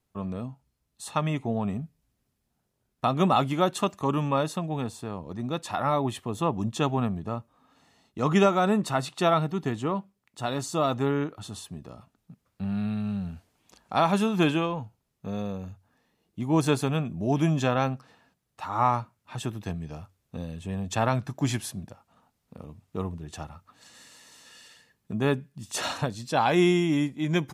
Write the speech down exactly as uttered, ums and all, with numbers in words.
그렇네요. 삼이공오님. 방금 아기가 첫 걸음마에 성공했어요. 어딘가 자랑하고 싶어서 문자 보냅니다. 여기다가는 자식 자랑해도 되죠? 잘했어 아들 하셨습니다. 음, 아 하셔도 되죠. 예, 이곳에서는 모든 자랑 다 하셔도 됩니다. 예, 저희는 자랑 듣고 싶습니다. 여러분, 여러분들의 자랑. 근데 진짜, 진짜 아이 있는